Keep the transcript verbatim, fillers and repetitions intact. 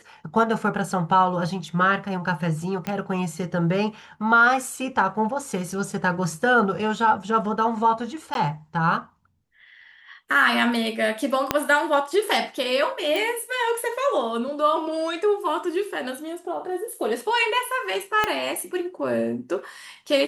Quando eu for para São Paulo, a gente marca aí um cafezinho, quero conhecer também. Mas se tá com você, se você tá gostando, eu já, já vou dar um voto de fé, tá? Ai, amiga, que bom que você dá um voto de fé, porque eu mesma, é o que você falou, não dou muito voto de fé nas minhas próprias escolhas. Porém, dessa vez parece, por enquanto, que